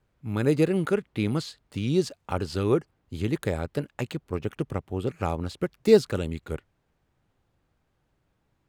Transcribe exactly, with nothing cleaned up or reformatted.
منیجرن کٔر ٹیمس تیز اڈٕزٲر ییٚلہ قیادتن اکہ پروجیکٹ پرٛپوزل راونس پیٹھ تیز کلامی کٔر